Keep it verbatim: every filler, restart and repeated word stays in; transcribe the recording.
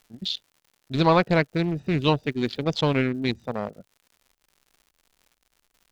demiş. Bizim ana karakterimiz ise yüz on sekiz yaşında son ölümlü insan abi.